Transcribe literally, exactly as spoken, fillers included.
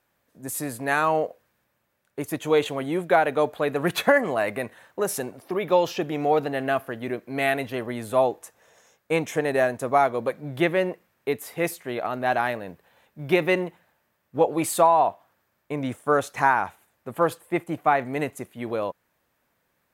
this is now a situation where you've got to go play the return leg. And listen, three goals should be more than enough for you to manage a result in Trinidad and Tobago. But given its history on that island, given what we saw in the first half, the first fifty-five minutes, if you will,